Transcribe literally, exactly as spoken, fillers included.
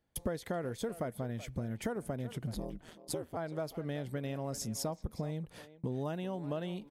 Bryce Carter, Certified Financial Planner, Chartered Financial Consultant, Certified Investment Management Analyst, and self-proclaimed Millennial Money